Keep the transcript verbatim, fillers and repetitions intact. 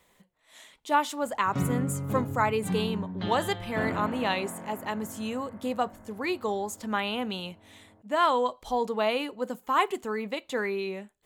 Joshua's absence from Friday's game was apparent on the ice as M S U gave up three goals to Miami, though pulled away with a five to three victory.